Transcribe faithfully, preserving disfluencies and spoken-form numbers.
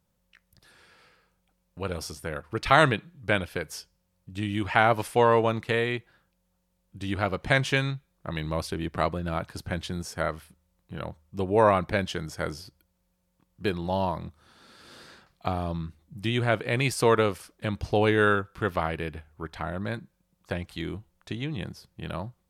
What else is there? Retirement benefits. Do you have a four oh one k? Do you have a pension? I mean, most of you probably not, because pensions have, you know, the war on pensions has been long. Um, do you have any sort of employer-provided retirement? Thank you to unions. You know,